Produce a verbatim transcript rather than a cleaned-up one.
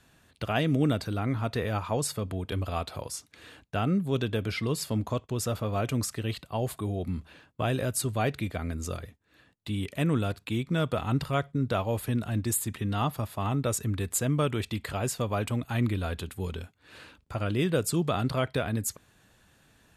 Drei Monate lang hatte er Hausverbot im Rathaus. Dann wurde der Beschluss vom Cottbuser Verwaltungsgericht aufgehoben, weil er zu weit gegangen sei. Die Enulat-Gegner beantragten daraufhin ein Disziplinarverfahren, das im Dezember durch die Kreisverwaltung eingeleitet wurde. Parallel dazu beantragte eine